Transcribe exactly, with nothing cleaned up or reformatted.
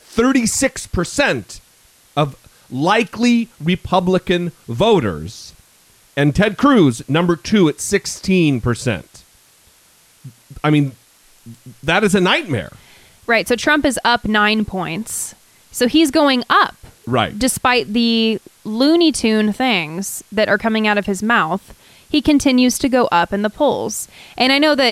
thirty-six percent of likely Republican voters. And Ted Cruz, number two at sixteen percent. I mean, that is a nightmare. Right. So Trump is up nine points. So he's going up. Right. Despite the Looney Tune things that are coming out of his mouth, he continues to go up in the polls. And I know that